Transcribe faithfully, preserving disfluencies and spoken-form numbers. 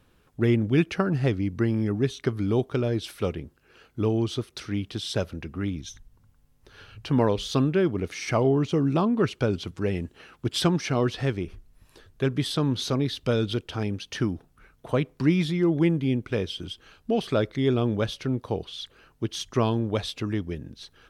Rain will turn heavy, bringing a risk of localised flooding, lows of three to seven degrees. Tomorrow Sunday will have showers or longer spells of rain, with some showers heavy. There'll be some sunny spells at times too, quite breezy or windy in places, most likely along western coasts, with strong westerly winds,